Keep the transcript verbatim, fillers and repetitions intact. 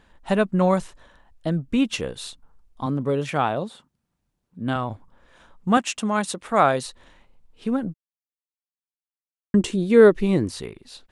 head up north and beaches on the British Isles? No. Much to my surprise, he went to European seas.